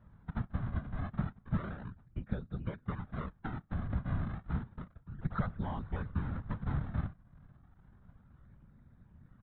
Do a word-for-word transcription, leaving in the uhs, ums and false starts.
because the victim cut long.